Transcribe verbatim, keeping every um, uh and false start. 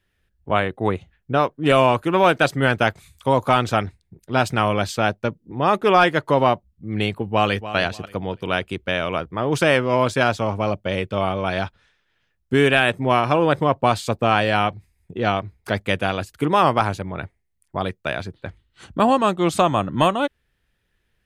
vai kui? No joo, kyllä voin tässä myöntää koko kansan läsnä ollessa, että mä oon kyllä aika kova niin kuin valittaja, sit kun mulla tulee kipeä olo. Mä usein oon siellä sohvalla peitoalla ja pyydän, että mua, haluan, että mua passataan ja, ja kaikkea tällaista. Kyllä mä oon vähän semmoinen valittaja sitten. Mä huomaan kyllä saman. Mä oon aika